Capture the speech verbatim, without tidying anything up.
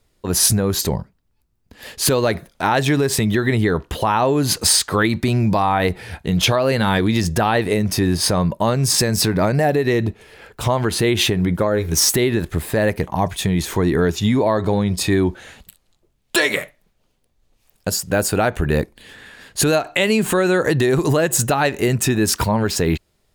of a snowstorm. So like, as you're listening, you're going to hear plows scraping by, and Charlie and I, we just dive into some uncensored, unedited conversation regarding the state of the prophetic and opportunities for the earth. You are going to dig it. That's, that's what I predict. So without any further ado, let's dive into this conversation.